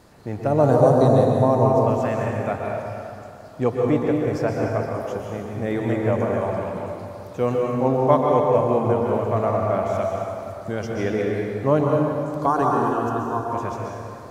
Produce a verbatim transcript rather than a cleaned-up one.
niin tällainen rakenne mahdollistaa sen, että jo pitkätkin sähkökatkokset, niin ne ei ole minkäänlainen ongelma. Se on ollut pakko ottaa huomioon tuolla kanavan päässä myöskin, eli noin kaksikymmentä asteen pakkasesta